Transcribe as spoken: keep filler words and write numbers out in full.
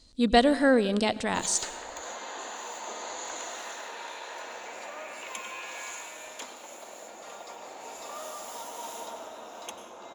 You better hurry and get dressed.